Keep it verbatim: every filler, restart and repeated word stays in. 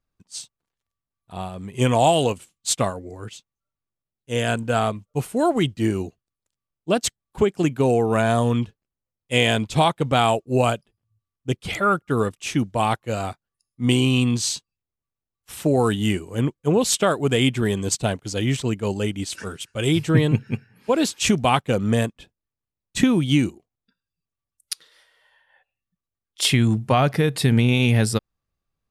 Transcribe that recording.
um, in all of Star Wars. And um, before we do, let's quickly go around and talk about what the character of Chewbacca means for you. And, and we'll start with Adrian this time because I usually go ladies first. But Adrian, what has Chewbacca meant to you? Chewbacca to me has